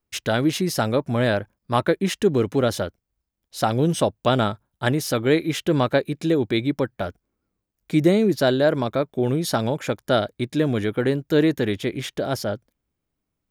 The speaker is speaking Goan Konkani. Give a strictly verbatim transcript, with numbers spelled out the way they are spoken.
इश्टांविशीं सांगप म्हळ्यार, म्हाका इश्ट भरपूर आसात. सांगून सोंपपाना आनी सगळे इश्ट म्हाका इतले उपेगी पडटात. कितेंय विचारल्यार म्हाका कोणूय सांगोंक शकता इतले म्हजेकडेन तरेतरेचे इश्ट आसात.